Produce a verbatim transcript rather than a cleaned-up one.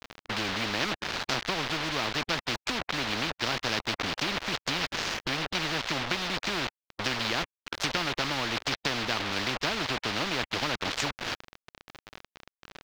de lui-même, à force de vouloir dépasser toutes les limites grâce à la technique. Il fustige une utilisation belliqueuse de l'I A, citant notamment les systèmes d'armes létales autonomes et attirant l'attention